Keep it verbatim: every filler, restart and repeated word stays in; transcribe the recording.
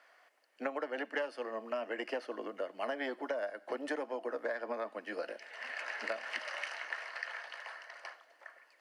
இன்னும் கூட வெளிப்படையாக சொல்லணும்னா வெடிக்கையாக சொல்லுதுன்றார். மனைவியை கூட கொஞ்சிறப்போ கூட வேகமாக தான் கொஞ்சுவார்.